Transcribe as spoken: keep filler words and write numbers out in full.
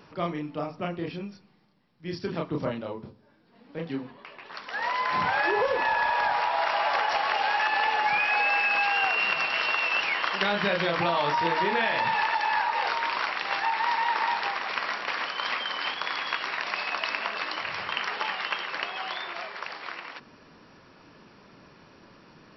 come in transplantations, we still have to find out. Thank you. Grazie per applausi. Bene.